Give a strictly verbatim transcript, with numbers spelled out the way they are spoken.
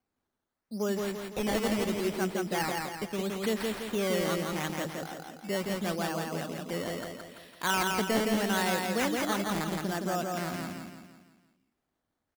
was inevitable to do something that if it was just here on campus, there's just no way I would be able to do it. Um, but then when I went on campus and I brought um,